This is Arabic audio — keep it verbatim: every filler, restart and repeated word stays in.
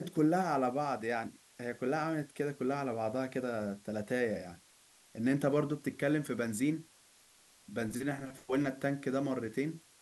كلها على بعض يعني، هي كلها عملت كده كلها على بعضها كده تلاتاية يعني. ان انت برضو بتتكلم في بنزين. بنزين احنا فولنا التانك ده مرتين.